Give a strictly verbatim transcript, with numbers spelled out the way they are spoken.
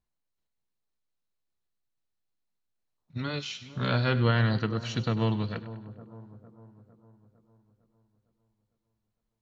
ماشي، لا، حلوة يعني، هتبقى في الشتاء برضه حلو.